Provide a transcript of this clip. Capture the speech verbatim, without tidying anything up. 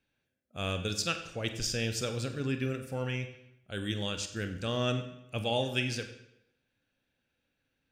Uh, but it's not quite the same, so that wasn't really doing it for me. I relaunched Grim Dawn. Of all of these, it